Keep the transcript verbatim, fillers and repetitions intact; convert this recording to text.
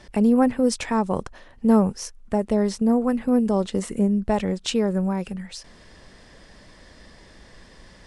Anyone who has traveled knows that there is no one who indulges in better cheer than wagoners.